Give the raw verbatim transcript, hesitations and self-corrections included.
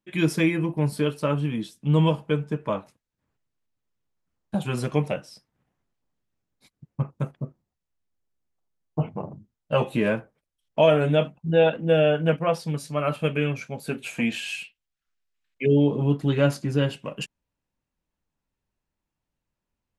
Que eu saí do concerto, sabes disto? Não me arrependo de ter pago. Às vezes acontece. Mas pronto, é o que é. Olha, na, na, na, na próxima semana acho que vai haver uns concertos fixes. Eu, eu vou-te ligar se quiseres. Pá.